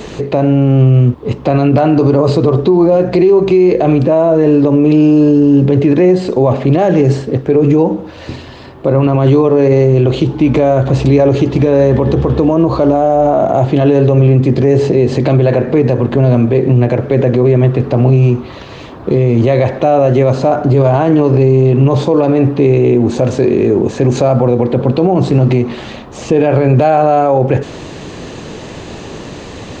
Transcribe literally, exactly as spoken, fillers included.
están, están andando pero a paso tortuga. Creo que a mitad del dos mil veintitrés o a finales, espero yo, para una mayor eh, logística, facilidad logística de Deportes Puerto Montt, ojalá a finales del dos mil veintitrés eh, se cambie la carpeta, porque es una, una carpeta que obviamente está muy eh, ya gastada, lleva, lleva años de no solamente usarse, ser usada por Deportes Puerto Montt, sino que ser arrendada o prestada.